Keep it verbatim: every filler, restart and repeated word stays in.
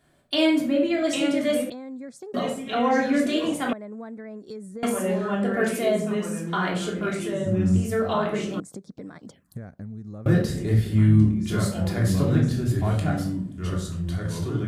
And maybe you're listening and to this and you're single, or you're dating someone and wondering, is this the person I should pursue? These are all great things to keep in mind. Yeah, and we'd love it if you just text a link to this podcast. Just text a link.